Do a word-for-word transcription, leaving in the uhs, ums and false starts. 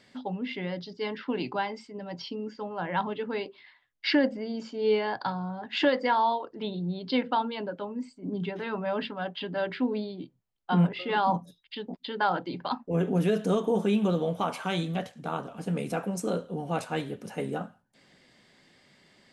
同学之间处理关系那么轻松了，然后就会涉及一些呃社交礼仪这方面的东西，你觉得有没有什么值得注意呃需要知知道的地方？我我觉得德国和英国的文化差异应该挺大的，而且每一家公司的文化差异也不太一样。